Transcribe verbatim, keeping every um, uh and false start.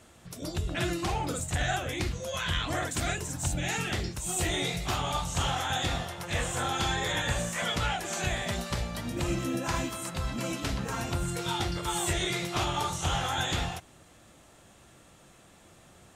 An enormous telly. Wow. We're expensive smelly. C R I S I S. Everybody sing. Many lights, many lights. Come on, come on. C R I